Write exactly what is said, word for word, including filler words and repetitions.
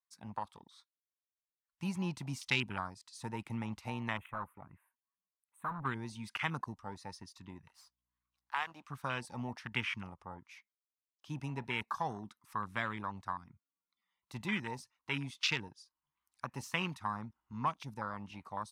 and bottles. These need to be stabilized so they can maintain their shelf life. Some brewers use chemical processes to do this. Andy prefers a more traditional approach, keeping the beer cold for a very long time. To do this, they use chillers. At the same time, much of their energy cost